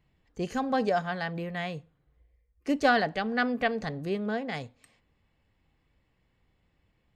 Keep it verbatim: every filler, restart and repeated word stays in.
thì không bao giờ họ làm điều này. Cứ cho là trong năm trăm thành viên mới này,